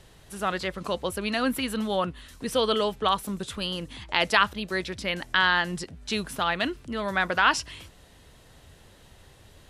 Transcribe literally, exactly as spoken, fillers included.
is on a different couple. So we know in season one we saw the love blossom between uh, Daphne Bridgerton and Duke Simon. You'll remember that.